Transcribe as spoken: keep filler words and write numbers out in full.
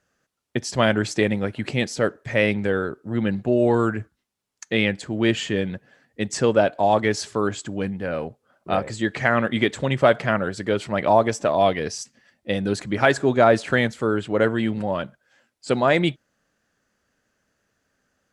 it's to my understanding, like you can't start paying their room and board and tuition until that August first window. Right. Uh, cause your counter, you get twenty-five counters. It goes from like August to August, and those could be high school guys, transfers, whatever you want. So Miami